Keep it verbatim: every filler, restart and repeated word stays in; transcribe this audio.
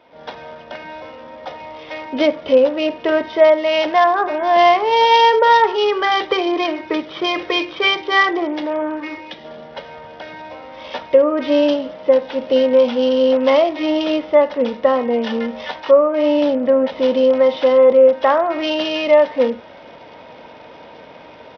जिथे भी तू चले ना माही मैं तेरे पीछे पीछे चलना। तू जी सकती नहीं मैं जी सकता नहीं, कोई दूसरी मैं शर्त भी रख